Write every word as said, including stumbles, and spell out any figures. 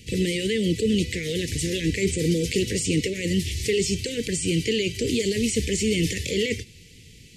por medio de un comunicado de la Casa Blanca informó que el presidente Biden felicitó al presidente electo y a la vicepresidenta electa.